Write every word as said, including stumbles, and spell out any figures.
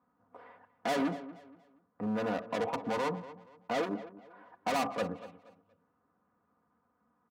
او ان انا اروح اتمرن او العب بادل.